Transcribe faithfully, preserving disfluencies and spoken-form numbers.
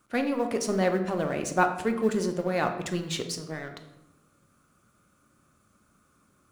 Train your rockets on their repeller rates about three quarters of the way up between ships and ground.